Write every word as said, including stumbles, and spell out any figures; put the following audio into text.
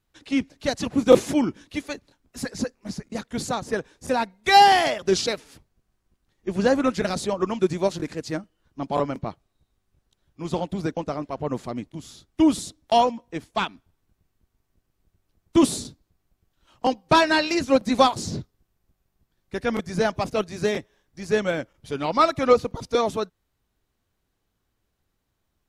qui, qui attire plus de foule, qui fait... Il n'y a que ça, c'est la guerre des chefs. Et vous avez vu notre génération, le nombre de divorces chez les chrétiens, n'en parlons même pas. Nous aurons tous des comptes à rendre par rapport à nos familles, tous. Tous, hommes et femmes. Tous. On banalise le divorce. Quelqu'un me disait, un pasteur disait, disait mais c'est normal que ce pasteur soit...